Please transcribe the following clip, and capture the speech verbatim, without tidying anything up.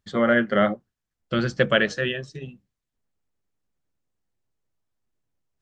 sobra del trabajo. Entonces, ¿te parece bien si...